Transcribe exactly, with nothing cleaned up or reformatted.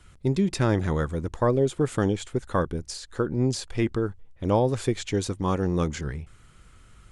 In due time, however, the parlors were furnished with carpets, curtains, paper, and all the fixtures of modern luxury.